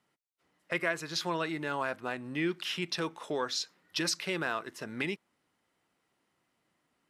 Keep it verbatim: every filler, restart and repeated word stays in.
Hey guys, I just want to let you know I have my new keto course just came out. It's a mini